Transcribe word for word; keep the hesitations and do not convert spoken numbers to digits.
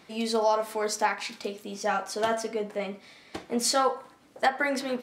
use a lot of force to actually take these out, so that's a good thing. And so that brings me